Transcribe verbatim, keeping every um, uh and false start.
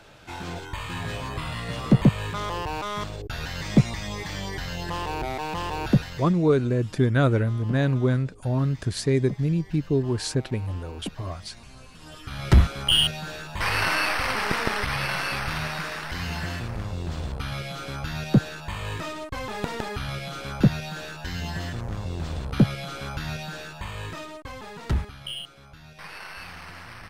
One word led to another, and the man went on to say that many people were settling in those parts.